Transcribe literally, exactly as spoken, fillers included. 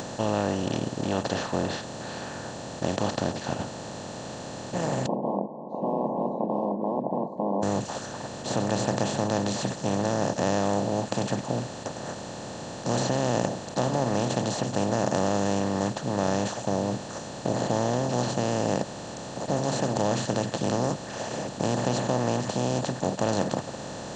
e, e outras coisas. É importante, cara. Sobre essa questão da disciplina, é algo que, tipo, você, normalmente a disciplina, ela vem muito mais com o quão você, como você gosta daquilo, e principalmente, tipo, por exemplo,